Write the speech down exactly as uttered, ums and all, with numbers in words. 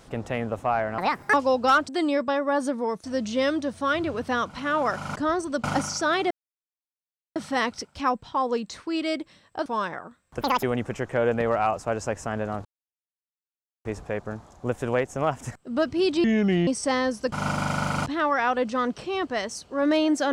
contain the fire. Hoggle got to the nearby reservoir to the gym to find it without power. Because of the a side effect, Cal Poly tweeted a fire. The when you put your code in, they were out, so I just like signed it on a piece of paper, lifted weights, and left. But P G says the power outage on campus remains un